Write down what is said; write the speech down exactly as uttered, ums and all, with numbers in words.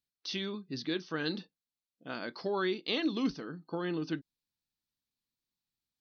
to his good friend uh, Corey and Luther. Corey and Luther